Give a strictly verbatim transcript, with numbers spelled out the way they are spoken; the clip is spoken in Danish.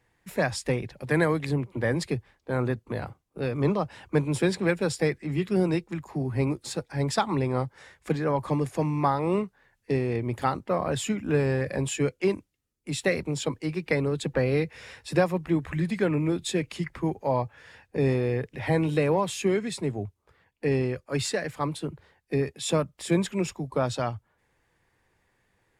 velfærdsstat, og den er jo ikke ligesom den danske, den er lidt mere øh, mindre, men den svenske velfærdsstat i virkeligheden ikke vil kunne hænge, hænge sammen længere, fordi der var kommet for mange øh, migranter og asylansøgere ind i staten, som ikke gav noget tilbage. Så derfor blev politikerne nødt til at kigge på at øh, have en lavere serviceniveau, øh, og især i fremtiden. Øh, så svenskerne skulle gøre sig